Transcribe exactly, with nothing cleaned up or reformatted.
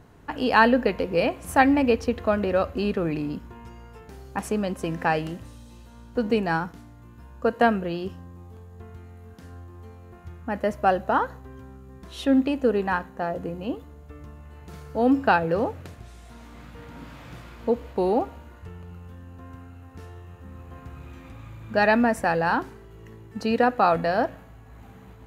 ಈ ಆಲೂಗಡ್ಡೆಗೆ ಸಣ್ಣಗೆ ಹೆಚ್ಚಿಟ್ಕೊಂಡಿರೋ ಈರುಳ್ಳಿ, ಹಸಿಮೆಣಸಿನ್ಕಾಯಿ, ಪುದೀನ, ಕೊತ್ತಂಬರಿ ಮತ್ತು ಸ್ವಲ್ಪ ಶುಂಠಿ ತುರಿನ ಹಾಕ್ತಾಯಿದ್ದೀನಿ, ಓಂಕಾಳು, ಉಪ್ಪು, ಗರಂ ಮಸಾಲ, ಜೀರಾ ಪೌಡರ್,